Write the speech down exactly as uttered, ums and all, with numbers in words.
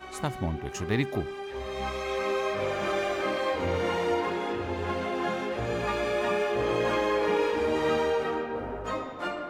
σταθμών του εξωτερικού.